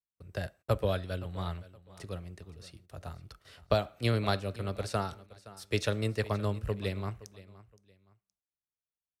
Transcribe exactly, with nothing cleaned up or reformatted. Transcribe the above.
con te, proprio a livello umano, sicuramente quello sì, fa tanto. Poi io immagino che una persona, specialmente quando ha un problema,